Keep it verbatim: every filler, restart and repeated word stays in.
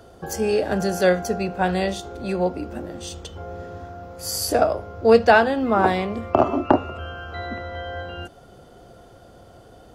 and deserve to be punished, you will be punished. So with that in mind,